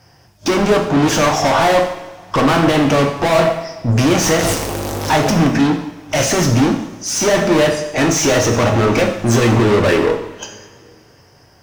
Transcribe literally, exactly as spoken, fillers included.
কেন্দ্ৰীয় পুলিচৰ সহায়ক কমাণ্ডেণ্টৰ পদ B S F, I T B P, S S B, C R P F and C I S এফত আপোনালোকে join কৰিব পাৰিব।